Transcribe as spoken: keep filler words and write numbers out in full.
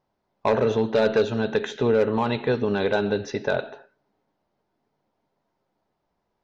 El resultat és una textura harmònica d'una gran densitat.